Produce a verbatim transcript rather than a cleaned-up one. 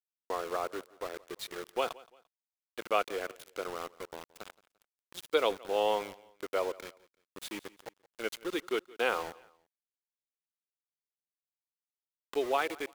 Amari Rodgers acquired this year as well. And Davante Adams has been around for a long time. It's been a long developing receiving core, and it's really good now. But why did it